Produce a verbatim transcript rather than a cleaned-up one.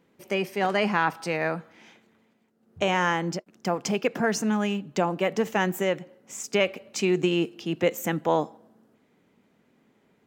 if they feel they have to. And don't take it personally. Don't get defensive. Stick to the keep it simple.